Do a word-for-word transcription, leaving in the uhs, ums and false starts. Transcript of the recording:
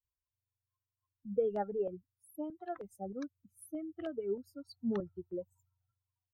De Gabriel, Centro de Salud y Centro de Usos Múltiples.